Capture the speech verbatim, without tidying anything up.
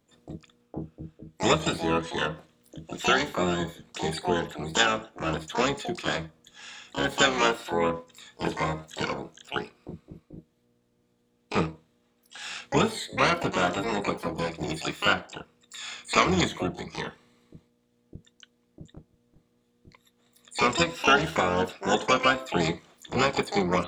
Well, let's just zero here. And thirty-five k squared comes down, minus twenty-two k. And seven minus four is, well, get over three. Hmm. Well, this right off the bat doesn't look like something I can easily factor. So I'm going to use grouping here. So I'll take thirty-five multiplied by three, and that gets me one